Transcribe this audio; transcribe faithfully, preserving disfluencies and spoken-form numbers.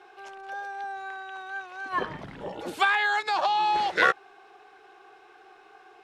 Fire in the hole!